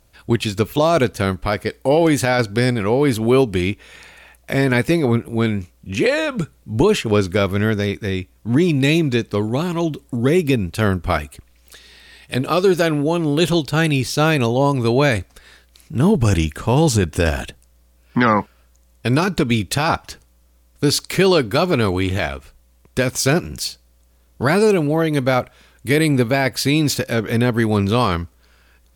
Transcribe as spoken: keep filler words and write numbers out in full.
which is the Florida Turnpike. It always has been. It always will be. And I think when, when Jeb Bush was governor, they, they renamed it the Ronald Reagan Turnpike. And other than one little tiny sign along the way, nobody calls it that. No. And not to be topped, this killer governor we have, death sentence. Rather than worrying about getting the vaccines to in everyone's arm,